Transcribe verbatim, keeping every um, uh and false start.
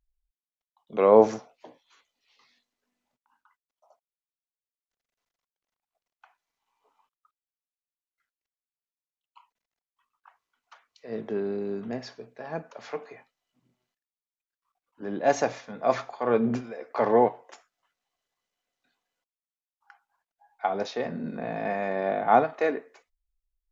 برافو. الماس والذهب أفريقيا، للأسف من أفقر القارات، علشان آه، عالم تالت.